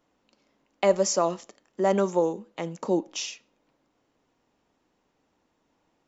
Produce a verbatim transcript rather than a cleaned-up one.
Eversoft Lenovo and Coach